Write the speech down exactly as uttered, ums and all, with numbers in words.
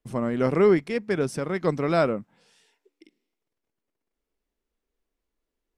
Y los reubiqué, pero se recontrolaron.